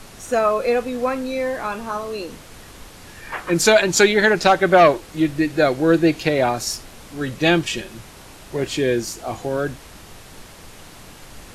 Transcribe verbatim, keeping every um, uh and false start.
So it'll be one year on Halloween. And so and so you're here to talk about you did the Worthy Chaos Redemption, which is a horde